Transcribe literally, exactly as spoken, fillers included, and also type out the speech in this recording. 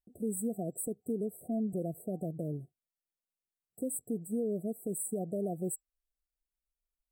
plaisir à accepter l'offrande de la foi d'Abel. Qu'est-ce que Dieu aurait fait si Abel avait